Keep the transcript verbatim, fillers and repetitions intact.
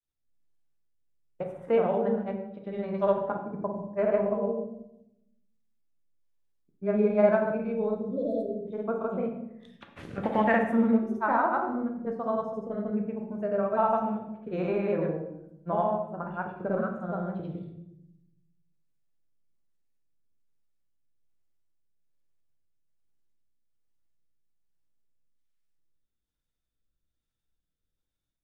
Besterol, né? Que a gente soltava pipa com besterol. E aí era perigoso. Tipo assim, acontece muitos casos, né? A pessoa não soltando pipa com besterol, ela passa um moqueiro. Nossa, acho que fica bastante.